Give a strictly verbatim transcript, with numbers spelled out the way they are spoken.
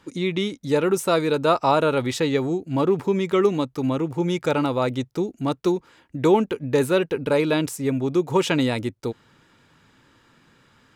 ಇಡಿ ಎರಡು ಸಾವಿರದ ಆರರ ವಿಷಯವು ಮರುಭೂಮಿಗಳು ಮತ್ತು ಮರುಭೂಮೀಕರಣವಾಗಿತ್ತು ಮತ್ತು ಡೋಂಟ್ ಡೆಸರ್ಟ್ ಡ್ರೈಲ್ಯಾಂಡ್ಸ್ ಎಂಬುದು ಘೋಷಣೆಯಾಗಿತ್ತು.